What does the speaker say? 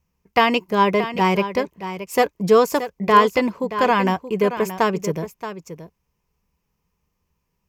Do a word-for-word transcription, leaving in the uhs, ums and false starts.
Botanic garden director sir Joseph Dalton ഹൂക്കറാണ് ഇത് പ്രസ്താവിച്ചത്.